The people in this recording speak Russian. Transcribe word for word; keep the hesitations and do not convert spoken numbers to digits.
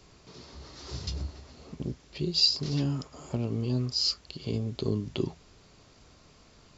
песня армянский дудук.